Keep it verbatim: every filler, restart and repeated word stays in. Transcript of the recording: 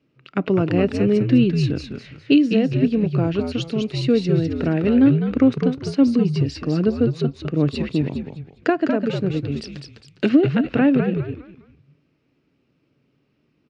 а полагается на интуицию. И из-за этого ему кажется, что он все делает правильно, просто события складываются против него. Как это обычно выглядит? Вы отправили